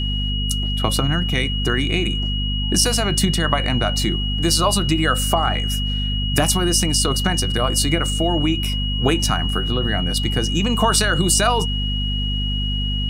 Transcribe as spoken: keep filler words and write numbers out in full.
twelve seven hundred K, thirty eighty. This does have a two terabyte M dot two. This is also D D R five. That's why this thing is so expensive. So you get a four week wait time for delivery on this, because even Corsair, who sells